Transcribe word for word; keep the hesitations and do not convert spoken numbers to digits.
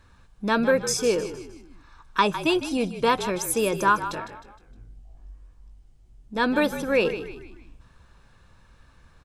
Number two, I think you'd better see a doctor. Number three,